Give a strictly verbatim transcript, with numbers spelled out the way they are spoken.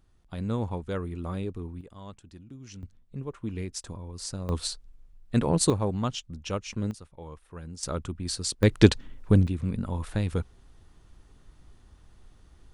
I know how very liable we are to delusion in what relates to ourselves, and also how much the judgments of our friends are to be suspected when given in our favor.